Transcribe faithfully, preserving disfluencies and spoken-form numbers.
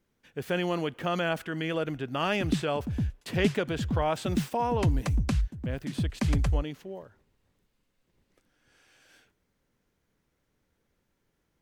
If anyone would come after me, let him deny himself, take up his cross, and follow me. Matthew sixteen twenty-four.